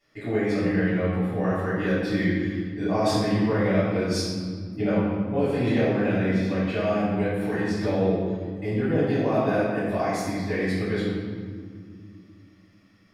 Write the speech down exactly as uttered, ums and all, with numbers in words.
takeaways on here, you know, before I forget too. It's awesome that you bring up is, you know, one of the things you gotta learn nowadays is like John went for his goal, and you're gonna get a lot of that advice these days because